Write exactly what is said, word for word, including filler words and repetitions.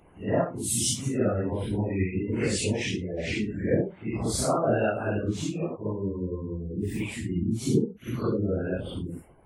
pour susciter un éventuellement des vocations chez, chez les plus jeunes. Et pour ça, à la, à la boutique, on effectue des meetings, tout comme la